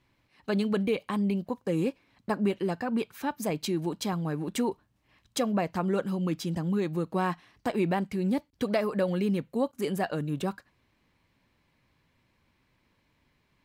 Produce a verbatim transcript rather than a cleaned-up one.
và những vấn đề an ninh quốc tế, đặc biệt là các biện pháp giải trừ vũ trang ngoài vũ trụ. Trong bài thảo luận hôm mười chín tháng mười vừa qua tại Ủy ban thứ nhất thuộc Đại hội đồng Liên Hiệp Quốc diễn ra ở New York.